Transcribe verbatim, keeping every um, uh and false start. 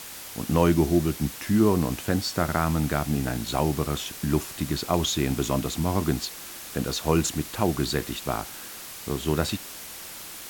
und neu gehobelten Türen und Fensterrahmen gaben ihnen ein sauberes, luftiges Aussehen, besonders morgens, wenn das Holz mit Tau gesättigt war, so dass sie